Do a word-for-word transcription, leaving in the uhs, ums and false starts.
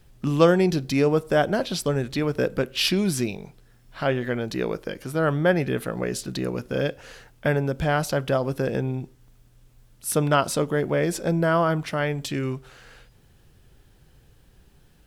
learning to deal with that, not just learning to deal with it, but choosing how you're going to deal with it, because there are many different ways to deal with it. And in the past, I've dealt with it in some not so great ways. And now I'm trying to